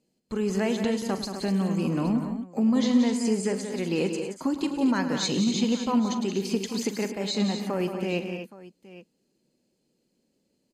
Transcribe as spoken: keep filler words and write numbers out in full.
Произвеждай собствено вино. Омъжена си за австралиец. Кой ти помагаше? Имаше ли помощ или всичко се крепеше на твоите